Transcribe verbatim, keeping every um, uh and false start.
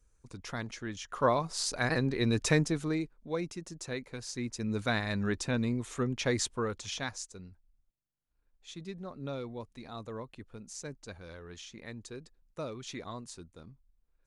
the Trantridge Cross and inattentively waited to take her seat in the van returning from Chaseborough to Shaston. She did not know what the other occupants said to her as she entered, though she answered them.